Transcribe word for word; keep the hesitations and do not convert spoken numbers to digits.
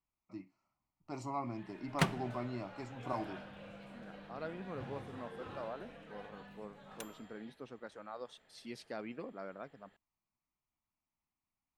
a ti, personalmente, y para tu compañía, que es un fraude? Mira, ahora mismo le puedo hacer una oferta, ¿vale? Por, por, por los imprevistos ocasionados, si es que ha habido, la verdad, que tampoco